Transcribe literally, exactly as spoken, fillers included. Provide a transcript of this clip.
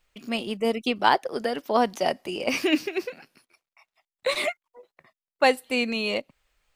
में इधर की बात उधर पहुंच जाती है। पचती नहीं है।